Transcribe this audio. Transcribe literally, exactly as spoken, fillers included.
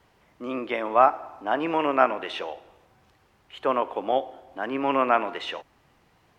人間は何者なのでしょう。人の子も何者なのでしょう。